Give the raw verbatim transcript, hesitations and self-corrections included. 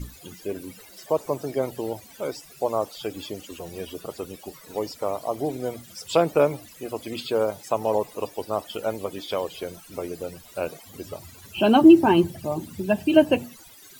Serwik. Skład kontyngentu to jest ponad sześćdziesięciu żołnierzy, pracowników wojska, a głównym sprzętem jest oczywiście samolot rozpoznawczy M dwadzieścia osiem B jeden R. Szanowni Państwo, za chwilę